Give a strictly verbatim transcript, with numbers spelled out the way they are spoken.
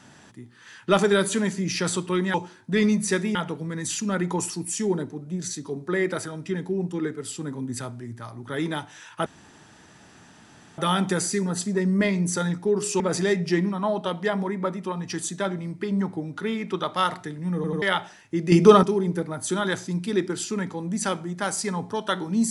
La Federazione Fischi ha sottolineato delle iniziative come nessuna ricostruzione può dirsi completa se non tiene conto delle persone con disabilità. L'Ucraina ha davanti a sé una sfida immensa. Nel corso, si legge in una nota, abbiamo ribadito la necessità di un impegno concreto da parte dell'Unione Europea e dei donatori internazionali affinché le persone con disabilità siano protagoniste